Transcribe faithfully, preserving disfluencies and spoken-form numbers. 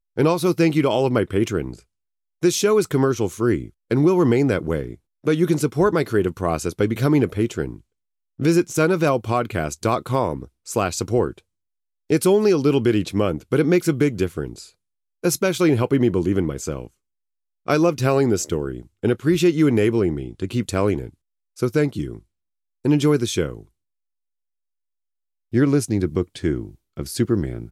And also thank you to all of my patrons. This show is commercial-free and will remain that way, but you can support my creative process by becoming a patron. Visit sonofalpodcast.com slash support. It's only a little bit each month, but it makes a big difference, especially in helping me believe in myself. I love telling this story and appreciate you enabling me to keep telling it. So thank you, and enjoy the show. You're listening to Book Two of Superman,